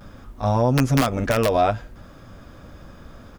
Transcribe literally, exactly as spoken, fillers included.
อ๋อมึงสมัครเหมือนกันเหรอวะ